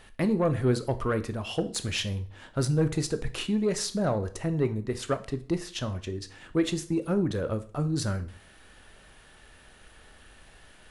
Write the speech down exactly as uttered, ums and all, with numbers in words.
Anyone who has operated a Holtz machine has noticed a peculiar smell attending the disruptive discharges, which is the odour of ozone.